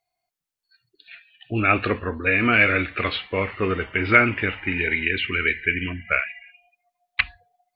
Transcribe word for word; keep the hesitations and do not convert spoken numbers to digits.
Un altro problema era il trasporto delle pesanti artiglierie sulle vette di montagna.